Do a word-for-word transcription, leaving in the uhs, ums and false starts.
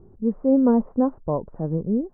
You've seen my snuff box, haven't you?